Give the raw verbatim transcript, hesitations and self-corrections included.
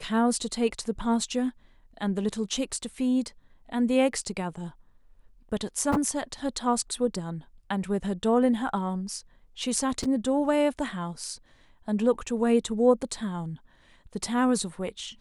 cows to take to the pasture, and the little chicks to feed, and the eggs to gather. But at sunset her tasks were done, and with her doll in her arms, she sat in the doorway of the house and looked away toward the town, the towers of which